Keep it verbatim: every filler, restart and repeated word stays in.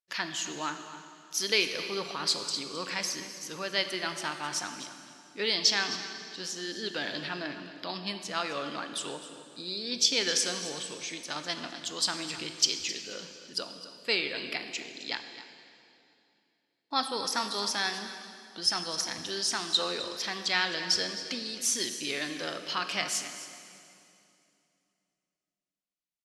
看书啊之类的，或者滑手机，我都开始只会在这张沙发上面，有点像就是日本人他们冬天只要有了暖桌，一切的生活所需只要在暖桌上面就可以解决的这种废人感觉一样。话说我上周三不是上周三，就是上周有参加人生第一次别人的 podcast。